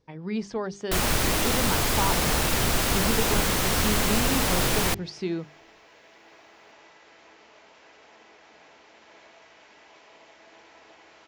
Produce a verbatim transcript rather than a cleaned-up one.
my resources, even my thoughts. Is it going to pursue me or is it going to pursue